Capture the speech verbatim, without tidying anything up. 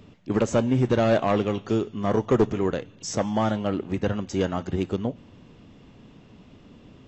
ഇവിടെ സന്നിഹിതരായ ആളുകൾക്ക് നറുക്കെടുപ്പിലൂടെ സമ്മാനങ്ങൾ വിതരണം ചെയ്യാൻ ആഗ്രഹിക്കുന്നു.